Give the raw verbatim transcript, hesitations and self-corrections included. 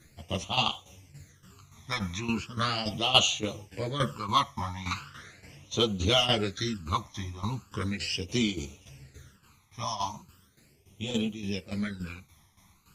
तथा तज्जूषणा दास्य प्रवर्तवर्त्मनि श्रद्धागति भक्ति अनुक्रमिष्यति. So here it is recommended